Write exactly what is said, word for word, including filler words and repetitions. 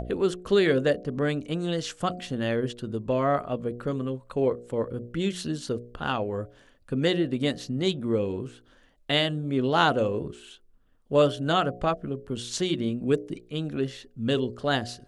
It was clear that to bring English functionaries to the bar of a criminal court for abuses of power committed against Negroes and mulattoes was not a popular proceeding with the English middle classes.